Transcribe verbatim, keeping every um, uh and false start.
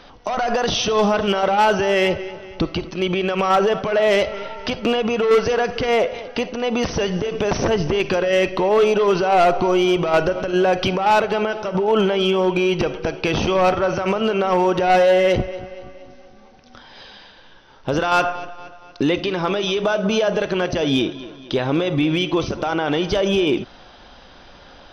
और अगर शोहर नाराज है तो कितनी भी नमाजें पढ़े, कितने भी रोजे रखे, कितने भी सजदे पे सजदे करे, कोई रोजा कोई इबादत अल्लाह की बारगाह में कबूल नहीं होगी जब तक कि शोहर रजामंद ना हो जाए। हजरात, लेकिन हमें यह बात भी याद रखना चाहिए कि हमें बीवी को सताना नहीं चाहिए।